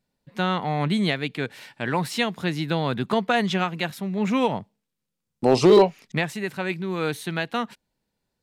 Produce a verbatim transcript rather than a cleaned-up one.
En ligne avec l'ancien président de campagne, Gérard Garçon. Bonjour. Bonjour. Merci d'être avec nous ce matin.